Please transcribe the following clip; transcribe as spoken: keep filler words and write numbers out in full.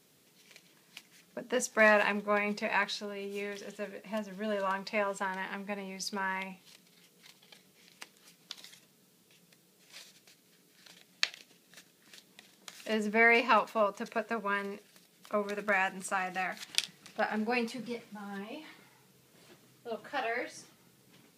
But this braid I'm going to actually use, as it has really long tails on it, I'm going to use my It is very helpful to put the one over the brad inside there. But I'm going to get my little cutters.